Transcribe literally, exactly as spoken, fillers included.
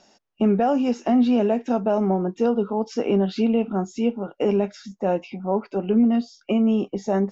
In België is Engie Electrabel momenteel de grootste energieleverancier voor elektriciteit, gevolgd door Luminus, Eni, Essent